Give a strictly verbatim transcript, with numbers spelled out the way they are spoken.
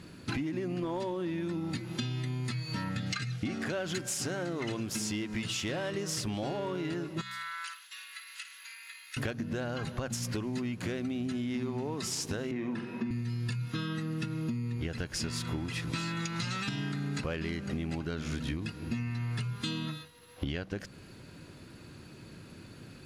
пеленою, и, кажется, он все печали смоет, когда под струйками его стою. Я так соскучился по летнему дождю, я так